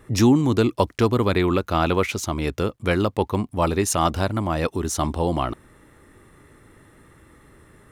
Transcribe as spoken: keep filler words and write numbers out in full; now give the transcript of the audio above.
June മുതൽ October വരെയുള്ള കാലവർഷ സമയത്ത് വെള്ളപ്പൊക്കം വളരെ സാധാരണമായ ഒരു സംഭവമാണ്.